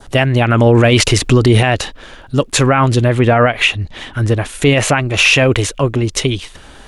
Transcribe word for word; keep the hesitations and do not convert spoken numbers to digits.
Then the animal raised his bloody head, looked around in every direction, and in a fierce anger showed his ugly teeth.